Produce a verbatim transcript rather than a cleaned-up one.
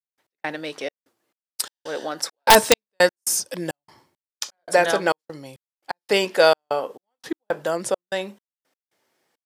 to kind of make it what it once was? I think that's no. That's no. a no for me. I think uh, once people have done something,